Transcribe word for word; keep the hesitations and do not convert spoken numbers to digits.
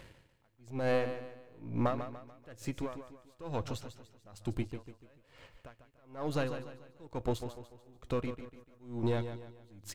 Ak by sme mali dať situáciu z toho, čo sa zastupiteľ, tak tam naozaj niekoľko poslancov, ktorí pripravujú nejakú pozíciu.